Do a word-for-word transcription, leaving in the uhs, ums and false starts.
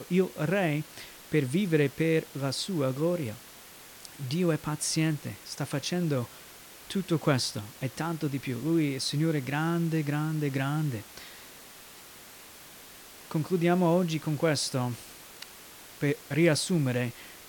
il Re per vivere per la sua gloria. Dio è paziente, sta facendo tutto questo e tanto di più. Lui è il Signore grande, grande, grande. Concludiamo oggi con questo, per riassumere